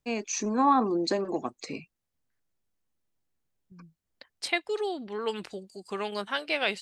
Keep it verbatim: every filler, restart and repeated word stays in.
게 중요한 문제인 것 같아. 음. 책으로 물론 보고 그런 건 한계가 있을